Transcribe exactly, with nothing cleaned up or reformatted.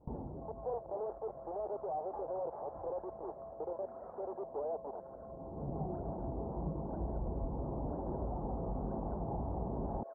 Football খেলোয়াড়দের ক্রমাগত আহত হওয়ার ভাব করা দেখে এটা ডাক্তারদের দয়া করে।